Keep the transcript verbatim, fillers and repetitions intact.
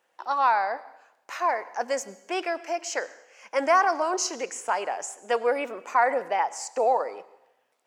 are part of this bigger picture. And that alone should excite us, that we're even part of that story.